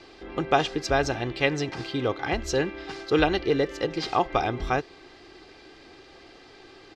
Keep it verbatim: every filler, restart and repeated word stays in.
und beispielsweise einen Kensington Keylog einzeln, so landet ihr letztendlich auch bei einem Preis